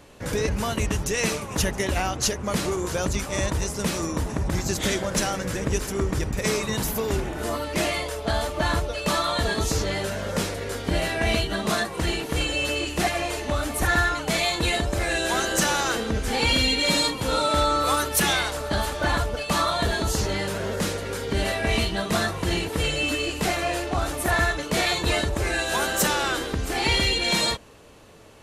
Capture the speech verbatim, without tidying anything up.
Big money today, check it out, check my groove. L G N is the move. You just pay one time and then you're through. You're paid in full. Forget about the auto ship. There ain't no monthly fee. Pay one time and then you're through. One time. You're paid in full. One time. About the auto ship. There ain't no monthly fee. Pay one time and then you're through. One time. Paid in.